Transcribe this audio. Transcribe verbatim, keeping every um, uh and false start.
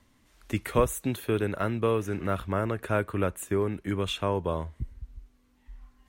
Die Kosten für den Anbau sind nach meiner Kalkulation überschaubar.